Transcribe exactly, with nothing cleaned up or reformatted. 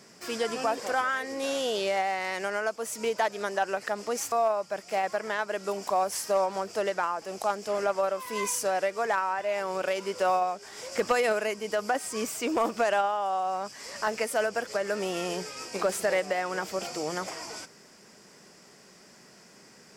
Figlio di quattro anni e non ho la possibilità di mandarlo al campo estivo perché per me avrebbe un costo molto elevato, in quanto un lavoro fisso e regolare, un reddito che poi è un reddito bassissimo, però anche solo per quello mi, mi costerebbe una fortuna.